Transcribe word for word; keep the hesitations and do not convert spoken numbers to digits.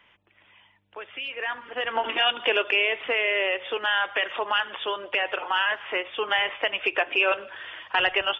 Pues sí, Gran Ceremonión, que lo que es es una performance, un teatro más, es una escenificación a la que nos